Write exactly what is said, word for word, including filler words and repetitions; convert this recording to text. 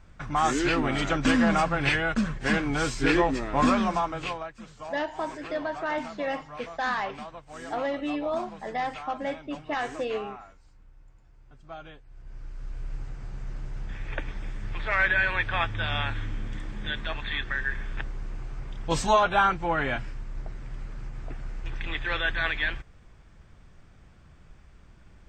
My shit, we need some chicken up in here, in this sizzle. Let's consider much more serious besides. Away we will, and let's completely counting. That's about it. I'm sorry, I only caught uh, the double cheeseburger. We'll slow it down for you. Can you throw that down again?